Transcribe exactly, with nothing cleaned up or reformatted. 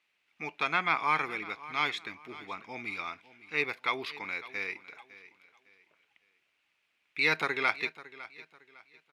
Mutta nämä arvelivat naisten puhuvan omiaan, eivätkä uskoneet heitä. Pietari lähti